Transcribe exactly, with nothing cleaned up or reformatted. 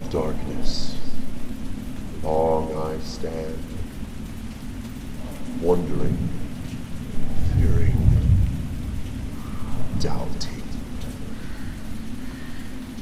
Darkness. Long I stand, wondering, fearing, doubting.